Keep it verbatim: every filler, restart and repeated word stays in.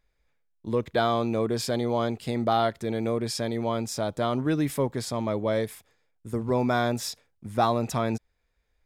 look down, notice anyone, came back, didn't notice anyone, sat down, really focus on my wife, the romance, Valentine's.